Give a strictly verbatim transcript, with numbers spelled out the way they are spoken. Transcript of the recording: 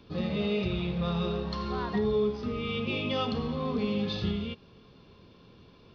美满不仅要不一起